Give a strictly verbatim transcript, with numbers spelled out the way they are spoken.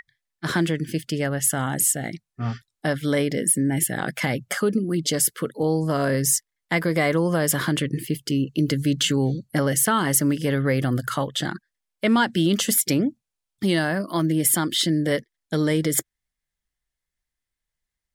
one hundred fifty L S Rs, say, right. of leaders, and they say, okay, couldn't we just put all those, aggregate all those one hundred fifty individual L S Is and we get a read on the culture? It might be interesting, you know, on the assumption that the leaders